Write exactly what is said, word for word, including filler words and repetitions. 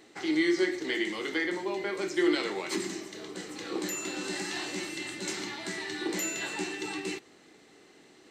Music to maybe motivate him a little bit. Let's do another one.